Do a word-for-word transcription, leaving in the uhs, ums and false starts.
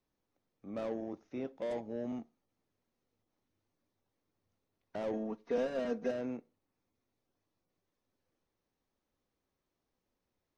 موثقهم أوتادا